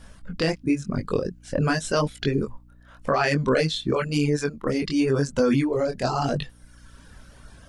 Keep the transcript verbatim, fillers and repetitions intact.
Protect these, my goods, and myself too, for I embrace your knees and pray to you as though you were a god.